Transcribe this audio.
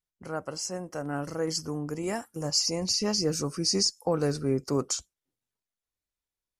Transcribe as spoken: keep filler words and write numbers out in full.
Representen els reis d'Hongria, les ciències i els oficis o les virtuts.